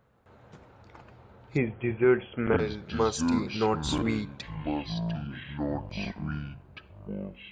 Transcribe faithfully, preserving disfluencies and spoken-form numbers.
His dessert smelled musty, not sweet.